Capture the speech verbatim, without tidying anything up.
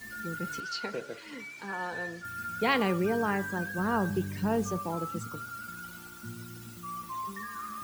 yoga teacher. um, yeah, and I realized like, wow, because of all the physical